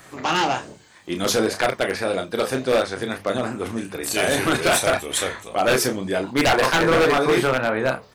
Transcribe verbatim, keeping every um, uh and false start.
Para nada. Y no se descarta que sea delantero centro de la selección española en dos mil treinta. Sí, ¿eh? Sí, exacto, exacto. Para ese mundial. Mira, Alejandro de Madrid. De Navidad.